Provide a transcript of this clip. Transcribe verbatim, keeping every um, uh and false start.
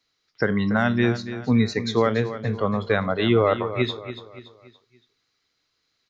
Terminales unisexuales en tonos de amarillo a rojizos.